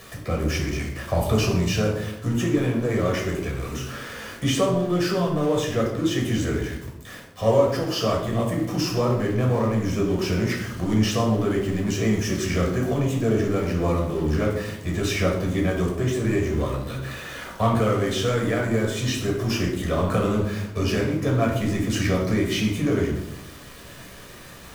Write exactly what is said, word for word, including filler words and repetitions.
Sürecek. Hafta sonu ise ülke genelinde yağış bekleniyor. İstanbul'da şu anda hava sıcaklığı sekiz derece. Hava çok sakin, hafif pus var ve nem oranı yüzde doksan üç. Bugün İstanbul'da beklediğimiz en yüksek sıcaklık on iki dereceler civarında olacak. Gece sıcaklık yine dört beş derece civarında. Ankara'da ise yer yer sis ve pus etkili. Ankara'nın özellikle merkezdeki sıcaklığı eksi iki derece.